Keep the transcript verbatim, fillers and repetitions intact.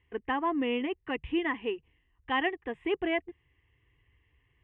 परतावा मिळणे कठीण आहे, कारण तसे प्रयत्न